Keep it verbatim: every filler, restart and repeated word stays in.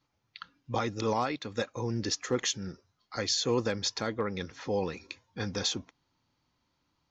By the light of their own destruction I saw them staggering and falling, and their support